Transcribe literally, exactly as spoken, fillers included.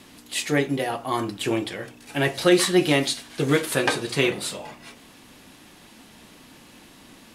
straightened out on the jointer, and I place it against the rip fence of the table saw.